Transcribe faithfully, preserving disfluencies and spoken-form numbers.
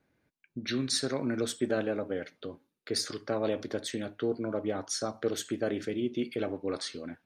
Giunsero nell'ospedale all'aperto, che sfruttava le abitazioni attorno la piazza per ospitare i feriti e la popolazione.